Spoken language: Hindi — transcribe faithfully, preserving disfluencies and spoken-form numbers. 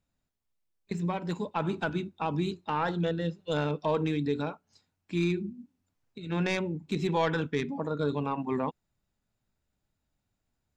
इस बार देखो, अभी अभी अभी आज मैंने अ, और न्यूज देखा कि इन्होंने किसी बॉर्डर पे, बॉर्डर का देखो नाम बोल रहा हूँ।